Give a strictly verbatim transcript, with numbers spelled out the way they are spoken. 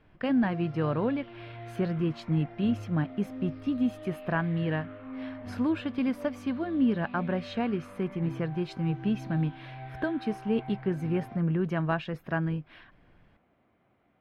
на видеоролик «Сердечные письма из пятидесяти стран мира». Слушатели со всего мира обращались с этими сердечными письмами, в том числе и к известным людям вашей страны.